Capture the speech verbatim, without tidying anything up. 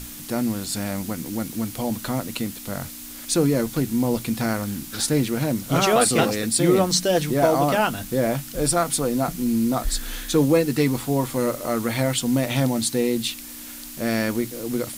done was uh, when when when Paul McCartney came to Perth. So yeah, we played Mull of Kintyre on the stage with him. Absolutely insane. You were on stage with yeah, Paul McCartney? Yeah, it's absolutely nut nuts. So we went the day before for a rehearsal, met him on stage. Uh, we we got